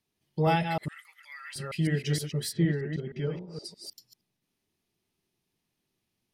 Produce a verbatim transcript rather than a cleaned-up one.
Black vertical bars appear just posterior to the gills.